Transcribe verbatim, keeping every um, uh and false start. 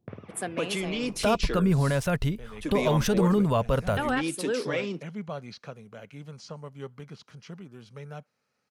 ताप कमी होण्यासाठी तो औषध म्हणून वापरतात.